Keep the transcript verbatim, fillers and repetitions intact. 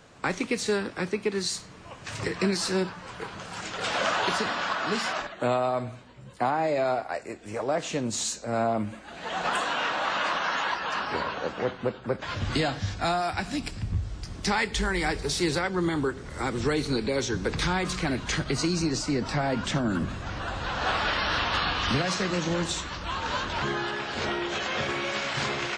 I think it's a, I think it is, and it's a, it's a, at least... Um, I, uh, I, the elections, um... What, what, what? Yeah, uh, I think tide turning, I see, as I remember, I was raised in the desert, but tides kind of, it's easy to see a tide turn. Did I say those words?